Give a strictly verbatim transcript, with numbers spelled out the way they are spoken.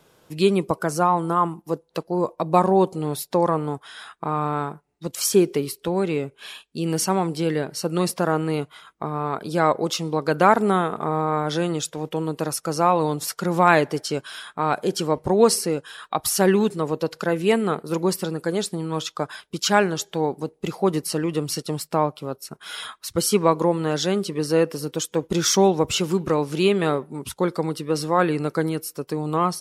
Евгений показал нам вот такую оборотную сторону а, вот всей этой истории. И на самом деле, с одной стороны, а, я очень благодарна а, Жене, что вот он это рассказал, и он вскрывает эти, а, эти вопросы абсолютно вот откровенно. С другой стороны, конечно, немножечко печально, что вот приходится людям с этим сталкиваться. Спасибо огромное, Жень, тебе за это, за то, что пришел, вообще выбрал время, сколько мы тебя звали, и наконец-то ты у нас.